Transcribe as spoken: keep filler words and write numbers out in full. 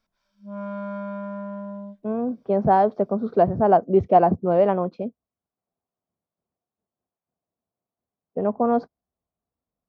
Mm, quién sabe, usted con sus clases a las, dizque a las nueve de la noche. Yo no conozco.